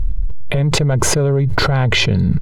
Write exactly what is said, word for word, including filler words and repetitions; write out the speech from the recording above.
Anti-maxillary traction.